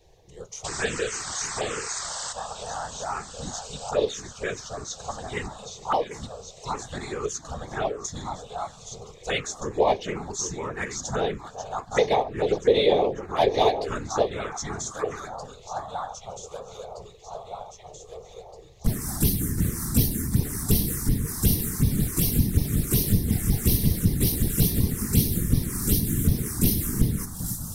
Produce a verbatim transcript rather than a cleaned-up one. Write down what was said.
your tremendous space, and uh, please keep those suggestions coming in. I'll keep these videos coming out to you. Thanks for watching. We'll see you next time. I got another video. I've got tons of answers for you.